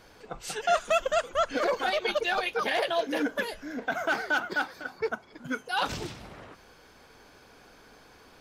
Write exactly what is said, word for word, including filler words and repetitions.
What are we doing, Ken? I'll do it! No!